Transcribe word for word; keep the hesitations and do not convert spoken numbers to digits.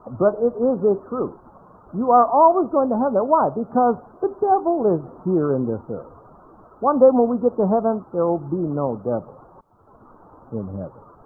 But it is a truth. You are always going to have that. Why? Because the devil is here in this earth. One day when we get to heaven, there will be no devil in heaven.